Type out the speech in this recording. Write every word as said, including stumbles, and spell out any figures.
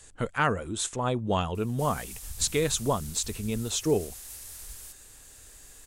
Her arrows fly wild and wide, scarce one sticking in the straw.